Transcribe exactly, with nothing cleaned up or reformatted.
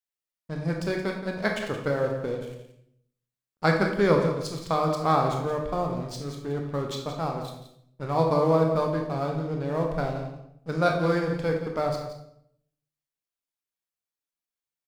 and had taken an extra fare of fish. I could feel that Missus Todd's eyes were upon us as we approached the house, and although I fell behind in the narrow path and let William take the basket,